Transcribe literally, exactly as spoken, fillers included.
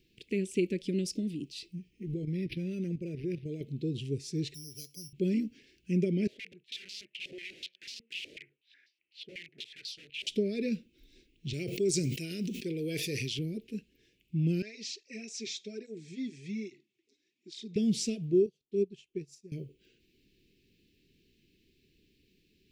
por ter aceito aqui o nosso convite. Igualmente, Ana, é um prazer falar com todos vocês que nos acompanham, ainda mais sou um professor de História, já aposentado pela U F R J, mas essa história eu vivi. Isso dá um sabor todo especial.